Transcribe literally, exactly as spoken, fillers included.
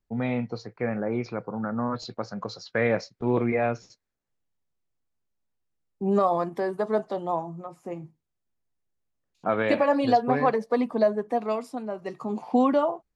documento, se queda en la isla por una noche, pasan cosas feas y turbias. No, entonces de pronto no, no sé. A Que ver, para mí las después, mejores películas de terror son las del Conjuro